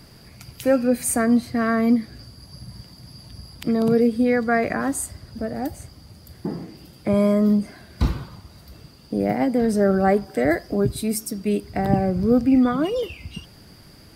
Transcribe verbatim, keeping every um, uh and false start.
filled with sunshine. Nobody here by us but us. And yeah, there's a lake there which used to be a ruby mine.